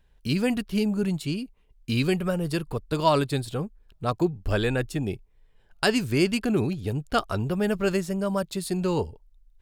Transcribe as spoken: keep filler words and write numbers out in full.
Event theme గురించి event manager కొత్తగా ఆలోచించటం నాకు భలే నచ్చింది. అది వేదికను ఎంత అందమైన ప్రదేశంగా మార్చేసిందో.